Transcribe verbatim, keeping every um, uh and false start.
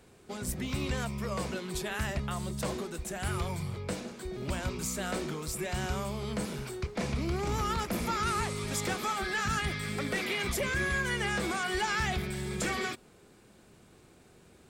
It's been a problem, child. I'm on top of the town when the sun goes down. Wanna fight, discover a night. I'm making time in my life.